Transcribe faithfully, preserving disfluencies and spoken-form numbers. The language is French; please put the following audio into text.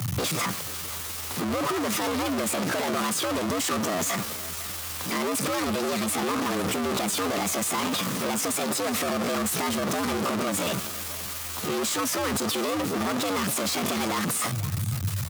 Beaucoup de fans rêvent de cette collaboration des deux chanteuses. Un espoir est venu récemment par une publication de la S O S A C, la Society of European Stage Auteur and Composé. Une chanson intitulée Broken Hearts Shattered Hearts.